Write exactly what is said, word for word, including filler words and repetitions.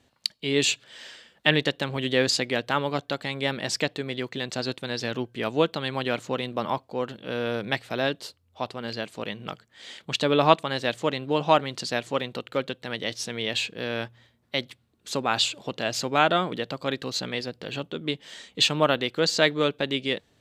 És említettem, hogy ugye összeggel támogattak engem, ez kétmillió kilencszázötvenezer rúpia volt, amely magyar forintban akkor ö, megfelelt hatvanezer forintnak. Most ebből a hatvanezer forintból harmincezer forintot költöttem egy egyszemélyes, ö, egy szobás hotelszobára, ugye takarító személyzettel, stb. És a maradék összegből pedig